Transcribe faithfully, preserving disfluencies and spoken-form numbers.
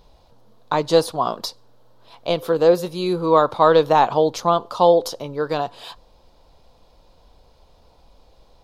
I just won't. And for those of you who are part of that whole Trump cult and you're going to,